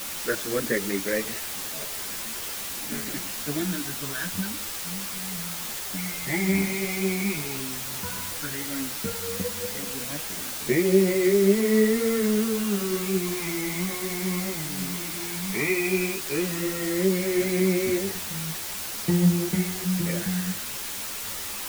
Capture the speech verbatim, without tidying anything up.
That's one technique, right? The one that is the last note? Hey. So they're going to